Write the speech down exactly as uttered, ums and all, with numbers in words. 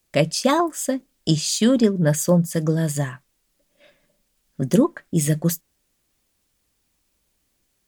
качался и щурил на солнце глаза. Вдруг из-за куста